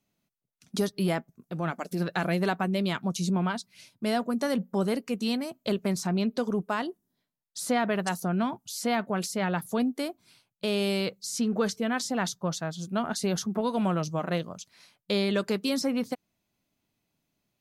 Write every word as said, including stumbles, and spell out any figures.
yo, y a, bueno, a partir de, a raíz de la pandemia muchísimo más, me he dado cuenta del poder que tiene el pensamiento grupal, sea verdad o no, sea cual sea la fuente, eh, sin cuestionarse las cosas, ¿no? Así es un poco como los borregos. Eh, lo que piensa y dice